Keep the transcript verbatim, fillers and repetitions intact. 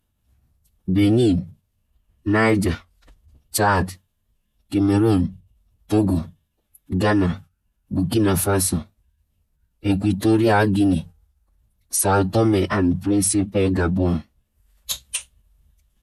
Benin, Niger, Chad, Cameroon, Togo, Ghana, Burkina Faso, Equatorial Guinea, Sao Tome and Principe, Gabon.